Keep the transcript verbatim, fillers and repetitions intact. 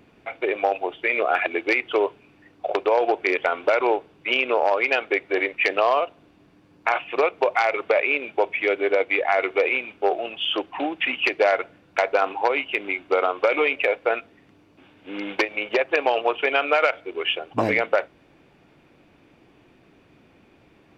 امام حسین و اهل بیت و خدا و پیغمبر و دین و آیین هم بگذاریم کنار، افراد با اربعین، با پیاده روی اربعین، با اون سکوتی که در قدم هایی که میگذارن، ولو این که اصلا به نیت امام حسین هم نرفته باشن، بگم